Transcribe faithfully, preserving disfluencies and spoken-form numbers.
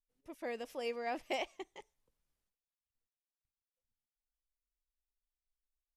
prefer the flavor of it.